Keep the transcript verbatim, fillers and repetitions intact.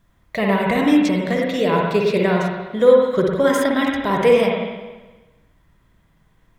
Canada में जंगल की आग के खिलाफ लोग खुद को असमर्थ पाते हैं।